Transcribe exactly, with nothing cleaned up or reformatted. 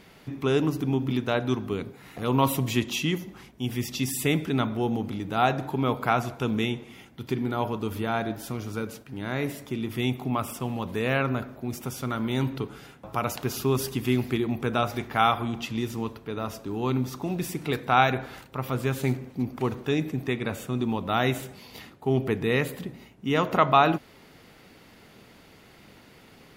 Planos de mobilidade urbana. É o nosso objetivo investir sempre na boa mobilidade, como é o caso também do terminal rodoviário de São José dos Pinhais, que ele vem com uma ação moderna, com estacionamento para as pessoas que veem um pedaço de carro e utilizam outro pedaço de ônibus, com um bicicletário para fazer essa importante integração de modais com o pedestre, e é o trabalho